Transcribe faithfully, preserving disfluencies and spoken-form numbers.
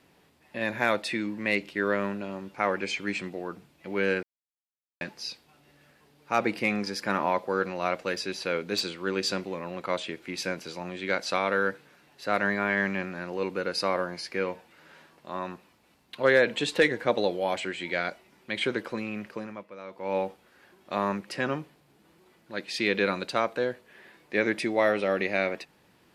and how to make your own um, power distribution board with sense. Hobby Kings is kind of awkward in a lot of places, so this is really simple and it only costs you a few cents as long as you got solder, soldering iron, and, and a little bit of soldering skill. Um, oh yeah, just take a couple of washers you got. Make sure they're clean. Clean them up with alcohol. Um, tin them, like you see I did on the top there. The other two wires I already have it.